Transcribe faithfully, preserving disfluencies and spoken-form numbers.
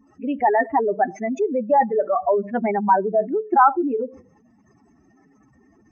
degree కళాశాలలో పరిశీలించి విద్యార్థులకు అవసరమైన మరుగుదొడ్లు, త్రాగునీరు